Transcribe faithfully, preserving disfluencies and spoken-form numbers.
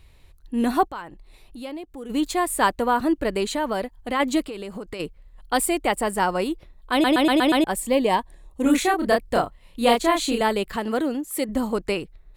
नहपान याने पूर्वीच्या सातवाहन प्रदेशावर राज्य केले होते असे त्याचा जावई आणि असलेल्या ऋषभदत्त याच्या शिलालेखांवरून सिद्ध होते.